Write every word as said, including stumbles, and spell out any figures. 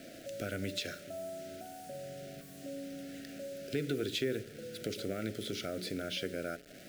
Paramiča. Lep dober večer, spoštovani poslušalci našega radia.